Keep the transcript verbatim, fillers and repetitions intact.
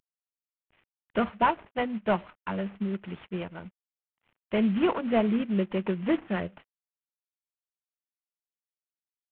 Doch was, wenn doch alles möglich wäre? Wenn wir unser Leben mit der Gewissheit